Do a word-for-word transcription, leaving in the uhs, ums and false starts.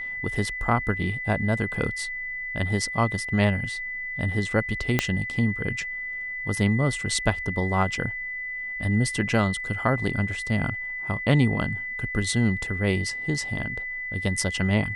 with his property at Nethercoats, and his august manners, and his reputation at Cambridge, was a most respectable lodger, and Mister Jones could hardly understand how anyone could presume to raise his hand against such a man.